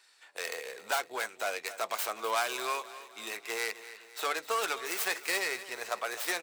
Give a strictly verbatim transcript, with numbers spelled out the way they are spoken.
eh, da cuenta de que está pasando algo y de que, sobre todo lo que dice es que quienes aparecían